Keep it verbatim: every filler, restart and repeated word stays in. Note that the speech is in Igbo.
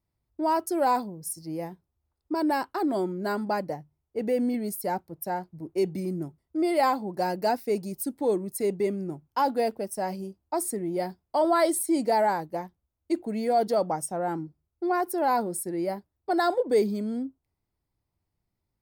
Nwa atụrụ ahụ sịrị ya, mana anọ m na mgbada ebe mmiri si apụta bụ ebe ị nọ. Mmiri ahụ ga-agafe gị tupu o rute ebe m nọ. Agụ ekwetaghị. Ọ sịrị ya, ọnwa isii gara aga ị kwuru ihe ọjọọ gbasara m. Nwa atụrụ ahụ sịrị ya, mana amụbeghị m